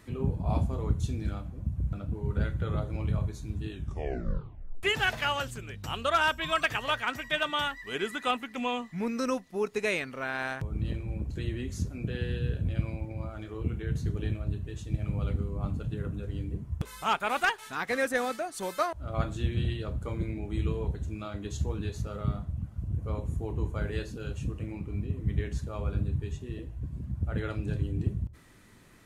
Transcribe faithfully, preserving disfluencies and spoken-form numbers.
లో ఆఫర్ వచ్చింది నాకు నాకు డైరెక్టర్ రాజమౌళి ఆఫీస్ నుంచి నాకు కావాల్సింది అందరూ హ్యాపీగా ఉంటే కథలో కాన్ఫ్లిక్ట్ ఏదమ్మా వేర్ ఇస్ ది కాన్ఫ్లిక్ట్ అమ్మా ముందు నువ్వు పూర్తిగా ఏంట్రా నేను త్రీ వీక్స్ అంటే నేను అన్ని రోజులు డేట్స్ ఇవ్వలేను అని చెప్పేసి నేను వాళ్ళకు ఆన్సర్ చేయడం జరిగింది తర్వాత నాకేం తెలుసు ఏమవుతా చూద్దాం ఆర్జీవి అప్కమింగ్ మూవీలో ఒక చిన్న గెస్ట్ రోల్ చేస్తారా ఒక four to five days shooting ఉంటుంది మీ డేట్స్ కావాలని చెప్పేసి అడగడం జరిగింది